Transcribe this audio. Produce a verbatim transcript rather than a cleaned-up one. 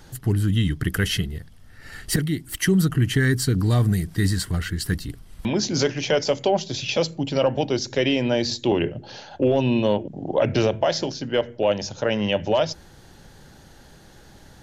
в пользу ее прекращения. Сергей, в чем заключается главный тезис вашей статьи? Мысль заключается в том, что сейчас Путин работает скорее на историю. Он обезопасил себя в плане сохранения власти.